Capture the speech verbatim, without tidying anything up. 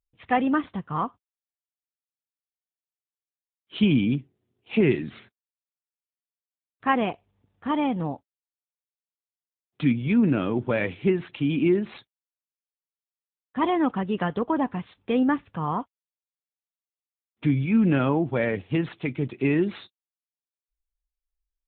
つかりましたか? He, his. 彼、彼の。Do you know where his key is? 彼の鍵がどこだか知っていますか? Do you know where his ticket is?